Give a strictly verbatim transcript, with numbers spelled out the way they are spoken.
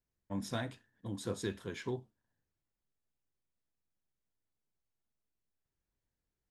trente-cinq, donc ça c'est très chaud.